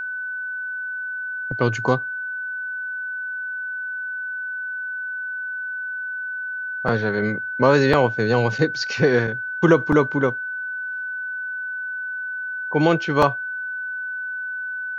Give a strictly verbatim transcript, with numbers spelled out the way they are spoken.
T'as perdu quoi? Ah, j'avais. Bah, vas-y, viens, on refait, viens, on refait, parce que. Pull up, pull up, pull up. Comment tu vas?